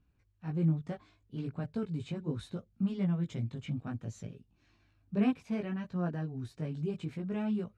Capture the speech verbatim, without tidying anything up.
avvenuta il quattordici agosto millenovecentocinquantasei. Brecht era nato ad Augusta il dieci febbraio